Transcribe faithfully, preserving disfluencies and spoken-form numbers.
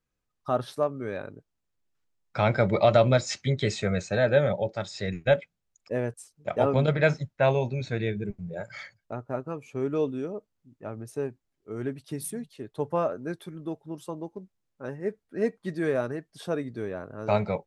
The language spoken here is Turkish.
Karşılanmıyor yani. Kanka bu adamlar spin kesiyor mesela değil mi? O tarz şeyler. Evet. Ya, o Ya, konuda biraz iddialı olduğumu söyleyebilirim ya. ya kankam şöyle oluyor. Ya mesela öyle bir kesiyor ki topa ne türlü dokunursan dokun. Yani hep hep gidiyor yani. Hep dışarı gidiyor yani. Hani Kanka